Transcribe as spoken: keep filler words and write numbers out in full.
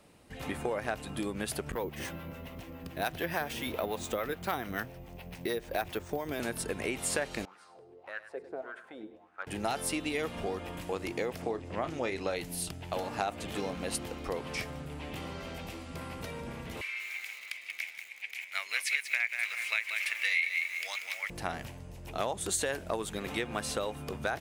before I have to do a missed approach. After Hashi, I will start a timer. If after four minutes and eight seconds at six hundred feet, I do not see the airport or the airport runway lights, I will have to do a missed approach. Now let's get back to the flight today one more time. I also said I was going to give myself a vacuum